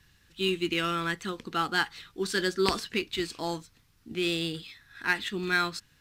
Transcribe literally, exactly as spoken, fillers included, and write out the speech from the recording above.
review video and I talk about that. Also, there's lots of pictures of the actual mouse